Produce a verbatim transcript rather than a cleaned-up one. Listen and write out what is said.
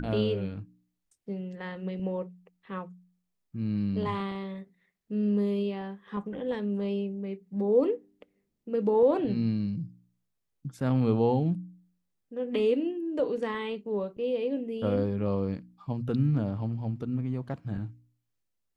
tin ừ. là mười một, học ừ. là mười, học nữa là mười, mười bốn. mười bốn. Ừ. Sao mười bốn? Nó đếm độ dài của cái ấy còn gì. Rồi rồi, không tính là không không tính mấy cái dấu cách hả?